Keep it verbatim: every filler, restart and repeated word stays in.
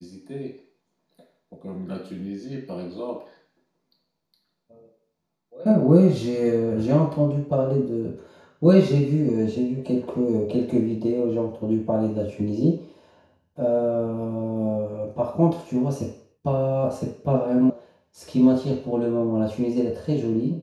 visiter, comme la Tunisie par exemple. Ouais, ouais, j'ai euh, j'ai entendu parler de. Ouais, j'ai vu, euh, j'ai vu quelques, quelques vidéos, j'ai entendu parler de la Tunisie. Euh, par contre, tu vois, c'est pas, c'est pas vraiment ce qui m'attire pour le moment. La Tunisie, elle est très jolie.